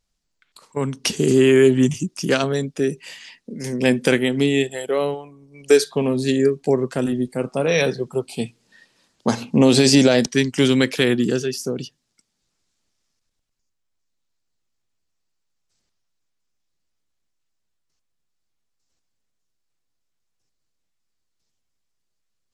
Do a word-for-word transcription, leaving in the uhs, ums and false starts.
Con que definitivamente le entregué mi dinero a un desconocido por calificar tareas. Yo creo que, bueno, no sé si la gente incluso me creería esa historia.